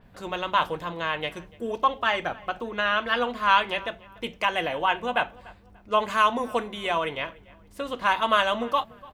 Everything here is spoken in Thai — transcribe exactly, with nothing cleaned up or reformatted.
คือมันลำบากคนทำงานไงคือกูต้องไปแบบประตูน้ำร้านรองเท้าอย่างเงี้ยแต่ติดกันหลายๆวันเพื่อแบบรองเท้ามึงคนเดียวอะไรเงี้ยซึ่งสุดท้ายเอามาแล้วมึงก็